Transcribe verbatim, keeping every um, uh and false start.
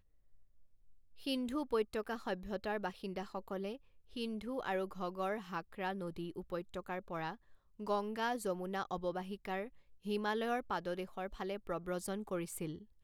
সিন্ধু উপত্যকা সভ্যতাৰ বাসিন্দাসকলে সিন্ধু আৰু ঘগড় হাকৰা নদী উপত্যকাৰ পৰা গংগা যমুনা অৱবাহিকাৰ হিমালয়ৰ পাদদেশৰ ফালে প্ৰব্ৰজন কৰিছিল।